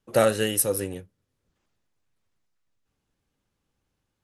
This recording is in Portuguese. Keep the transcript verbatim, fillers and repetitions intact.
Estás aí sozinha.